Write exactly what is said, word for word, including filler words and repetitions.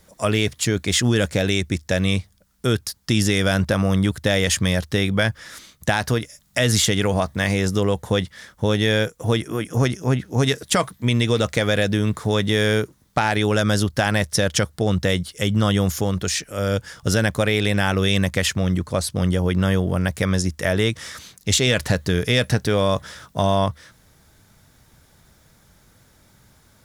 a lépcsők, és újra kell építeni öt-tíz évente mondjuk teljes mértékben. Tehát, hogy ez is egy rohadt nehéz dolog, hogy, hogy, hogy, hogy, hogy, hogy, hogy csak mindig oda keveredünk, hogy pár jó lemez után egyszer csak pont egy, egy nagyon fontos, a zenekar élén álló énekes mondjuk azt mondja, hogy na jó van, nekem ez itt elég, és érthető, érthető a, a